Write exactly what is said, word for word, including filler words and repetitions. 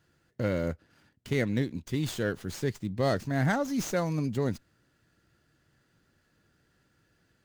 uh, Cam Newton t-shirt for sixty bucks. Man, how's he selling them joints?